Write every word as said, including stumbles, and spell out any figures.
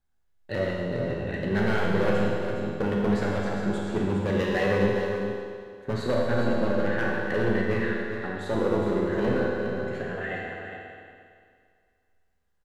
آه انما دلوقتي كل كل سنه بدفع فلوس كتير جدا للعيبه دي. في نفس الوقت انا بقدر احقق اي نجاح على مستوى الاوروبي من خلال ان انا اتفق على حاجه.